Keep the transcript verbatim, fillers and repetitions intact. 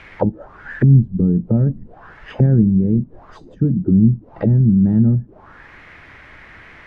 of Finsbury Park, Haringey, Street Green and Manor